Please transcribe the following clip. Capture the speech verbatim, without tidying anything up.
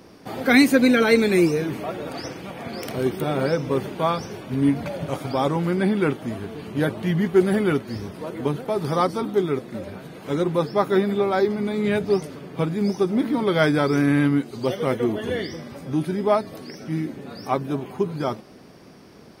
कहीं से भी लड़ाई में नहीं है। ऐसा है, बसपा अखबारों में नहीं लड़ती है या टीवी पे नहीं लड़ती है, बसपा धरातल पे लड़ती है। अगर बसपा कहीं लड़ाई में नहीं है तो फर्जी मुकदमे क्यों लगाए जा रहे हैं बसपा के ऊपर? दूसरी बात कि आप जब खुद जाते